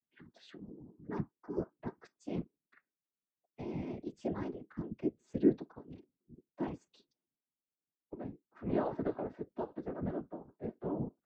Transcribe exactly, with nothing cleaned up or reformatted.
口、えー、いちまいで完結するとかね、大好き。ごめん、振り合わせだから振ったわけじゃダメだった。えっと、